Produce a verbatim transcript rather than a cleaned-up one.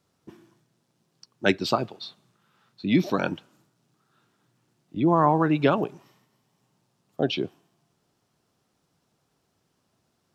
Make disciples. So you, friend, you are already going, aren't you?